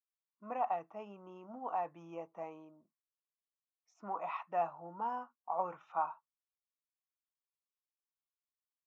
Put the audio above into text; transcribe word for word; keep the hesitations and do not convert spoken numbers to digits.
امرأتين مؤابيتين اسم إحداهما عرفة.